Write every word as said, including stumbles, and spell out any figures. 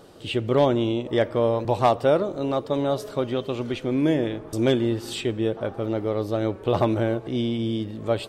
się broni jako bohater, natomiast chodzi o to, żebyśmy my zmyli z siebie pewnego rodzaju plamy i właśnie